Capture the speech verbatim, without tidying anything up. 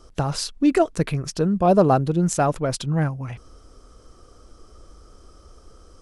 Thus, we got to Kingston by the London and South Western Railway.